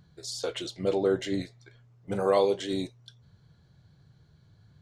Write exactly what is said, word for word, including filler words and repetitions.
such as metallurgy, mineralogy,